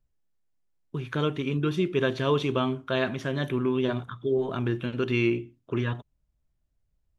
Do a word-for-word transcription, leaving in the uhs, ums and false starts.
Wih, kalau di Indo sih beda jauh sih Bang. Kayak misalnya dulu yang aku ambil contoh di kuliahku